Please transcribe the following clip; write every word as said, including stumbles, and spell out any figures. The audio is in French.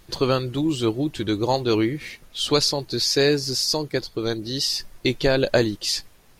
quatre-vingt-douze route de Grande Rue, soixante-seize, cent quatre-vingt-dix, Écalles-Alix